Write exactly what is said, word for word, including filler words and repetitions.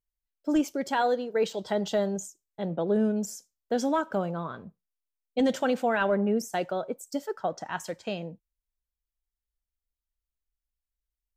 Police brutality, racial tensions, and balloons. There's a lot going on. In the twenty-four hour news cycle, it's difficult to ascertain